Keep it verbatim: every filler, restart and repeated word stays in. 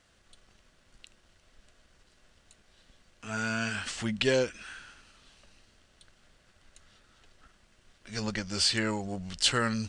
Uh, if we get, we can look at this here. We'll turn